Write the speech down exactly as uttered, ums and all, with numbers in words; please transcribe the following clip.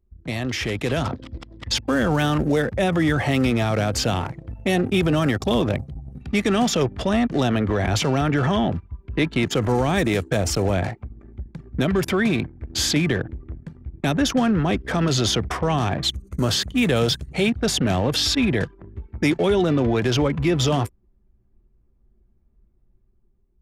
and shake it up. Spray around wherever you're hanging out outside, and even on your clothing. You can also plant lemongrass around your home. It keeps a variety of pests away. Number three. Cedar. Now this one might come as a surprise. Mosquitoes hate the smell of cedar. The oil in the wood is what gives off